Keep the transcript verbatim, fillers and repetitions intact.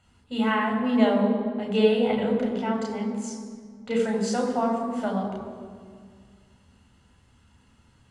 He had, we know, a gay and open countenance, differing so far from Philip.